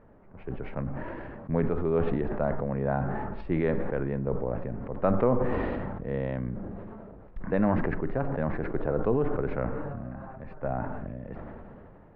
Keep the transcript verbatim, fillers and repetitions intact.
Los hechos son muy tozudos y esta comunidad sigue perdiendo población. Por tanto, eh, tenemos que escuchar, tenemos que escuchar a todos, por eso eh, esta... Eh,